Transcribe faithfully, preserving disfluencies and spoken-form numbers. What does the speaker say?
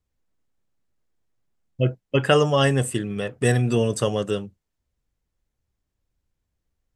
Bak, bakalım aynı film mi? Benim de unutamadığım.